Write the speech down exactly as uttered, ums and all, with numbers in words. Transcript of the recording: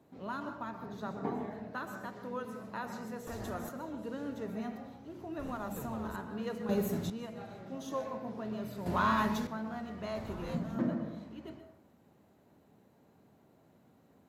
lá no Parque do Japão, das quatorze às dezessete horas. Será um grande evento em comemoração mesmo a esse dia, com show com a Companhia Soad, com a Nani Becker e a Irlanda.